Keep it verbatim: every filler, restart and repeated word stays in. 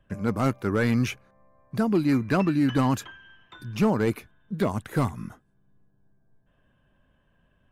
About the range, w w w dot jorik dot com.